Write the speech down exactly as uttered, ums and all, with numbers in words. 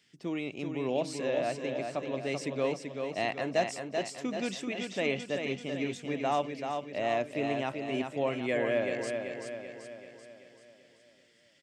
touring in Borås, uh, I think a couple of days ago, uh, and that's and that's two good Swedish players that they can use without uh, filling up the foreign year. Uh,